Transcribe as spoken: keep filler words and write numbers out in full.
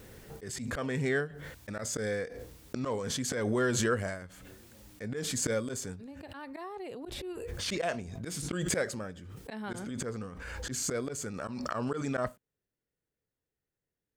is he coming here? And I said, no. And she said, where's your half? And then she said, listen. Nigga, I got it. What you? She at me. This is three texts, mind you. Uh-huh. This is three texts in a row. She said, listen, I'm I'm really not